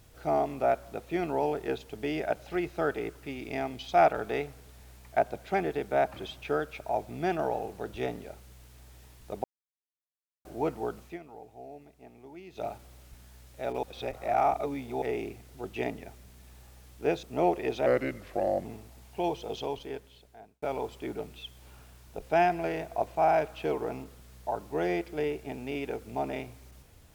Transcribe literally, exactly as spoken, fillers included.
come that the funeral is to be at three thirty p m Saturday at the Trinity Baptist Church of Mineral, Virginia. The Woodward Funeral Home in Louisa, L O S A, Virginia. This note is added from close associates and fellow students. The family of five children are greatly in need of money